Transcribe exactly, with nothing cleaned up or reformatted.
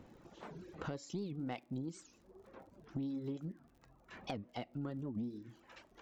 Percy McNeice, Wee Lin, and Edmund Wee.